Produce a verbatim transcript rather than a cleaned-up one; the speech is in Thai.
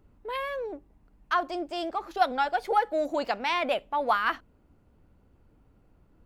แม่งเอาจริงๆก็ช่วยน้อยก็ช่วยกูคุยกับแม่เด็กปะวะ